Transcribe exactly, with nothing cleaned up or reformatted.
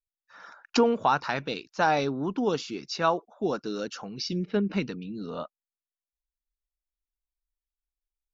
中华台北在无舵雪橇获得重新分配的名额。